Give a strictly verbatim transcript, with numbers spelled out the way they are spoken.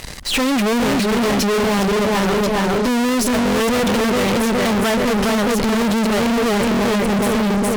Strange rumors began to travel around town. The news of murdered immigrants and violent gangs damaged by U S and